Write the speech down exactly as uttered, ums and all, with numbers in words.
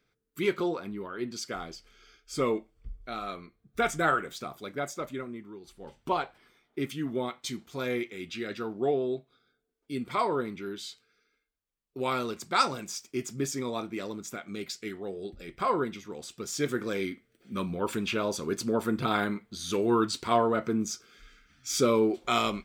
vehicle and you are in disguise. So um, that's narrative stuff. Like, that's stuff you don't need rules for. But if you want to play a G I. Joe role in Power Rangers, while it's balanced, it's missing a lot of the elements that makes a role a Power Rangers role, specifically the Morphin Shell. So it's Morphin time, Zords, power weapons. So um,